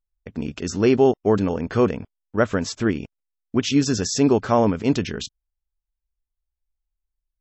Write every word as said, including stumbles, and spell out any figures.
technique is label ordinal encoding, reference three, which uses a single column of integers